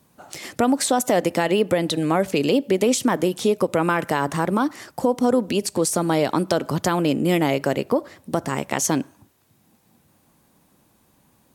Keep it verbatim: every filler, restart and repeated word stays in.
प्रमुख स्वास्थ्य अधिकारी ब्रेन्डन मर्फीले विदेशमा देखिएको प्रमाणका आधारमा खोपहरू बीचको समय अन्तर घटाउने निर्णय गरेको बताएका छन्।